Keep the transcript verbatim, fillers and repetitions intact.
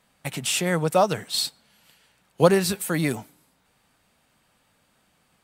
I could share with others. What is it for you?